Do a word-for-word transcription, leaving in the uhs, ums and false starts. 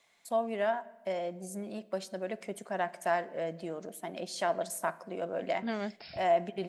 Sawyer, eee, dizinin ilk başında böyle kötü karakter, eee, diyoruz. Hani eşyaları saklıyor böyle, Evet. eee, birileri